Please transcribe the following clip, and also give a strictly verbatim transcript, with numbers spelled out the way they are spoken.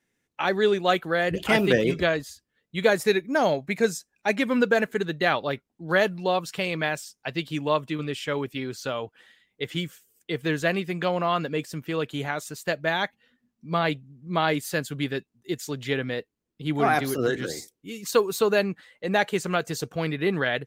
I really like Red. It can I think be. you guys, you guys did it. No, because I give him the benefit of the doubt. Like Red loves K M S. I think he loved doing this show with you. So if he, if there's anything going on that makes him feel like he has to step back, my, my sense would be that it's legitimate. He wouldn't oh, do it for just, so, so then in that case, I'm not disappointed in Red.